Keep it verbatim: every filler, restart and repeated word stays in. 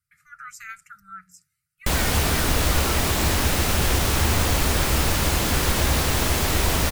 Photos afterwards.